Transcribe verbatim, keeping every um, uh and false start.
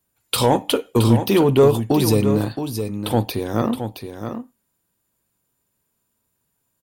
trente rue Théodore Ozenne, trente et un, trente et un